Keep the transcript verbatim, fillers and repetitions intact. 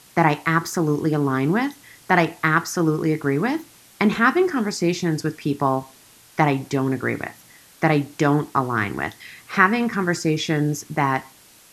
that I absolutely align with, that I absolutely agree with, and having conversations with people that I don't agree with, that I don't align with, having conversations that